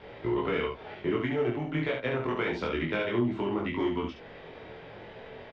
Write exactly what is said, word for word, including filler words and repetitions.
europeo, e l'opinione pubblica era propensa ad evitare ogni forma di coinvolgimento.